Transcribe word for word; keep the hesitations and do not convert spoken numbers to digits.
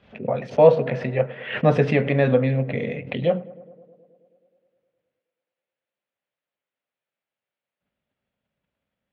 o al esposo, qué sé yo. No sé si opinas lo mismo que, que yo.